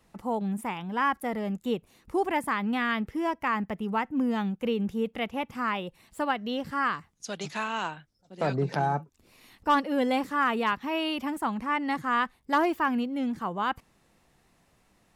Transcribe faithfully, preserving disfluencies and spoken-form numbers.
พงษ์แสงลาภเจริญกิจผู้ประสานงานเพื่อการปฏิวัติเมืองกรีนพีซประเทศไทยสวัสดีค่ะสวัสดีค่ะสวัสดีครับก่อนอื่นเลยค่ะอยากให้ทั้งสองท่านนะคะเล่าให้ฟังนิดนึงค่ะว่า